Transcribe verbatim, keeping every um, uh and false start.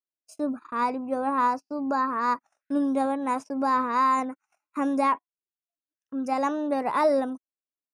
Subha, alif jabar ha, subaha, nun jabar na, subahan, hamzah, hamzah lam jabar alam,